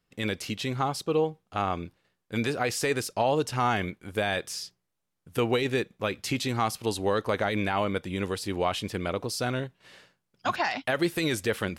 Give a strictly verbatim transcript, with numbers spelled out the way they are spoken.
in a teaching hospital, um, and this, I say this all the time, that the way that like teaching hospitals work, like I now am at the University of Washington Medical Center. Okay. Everything is different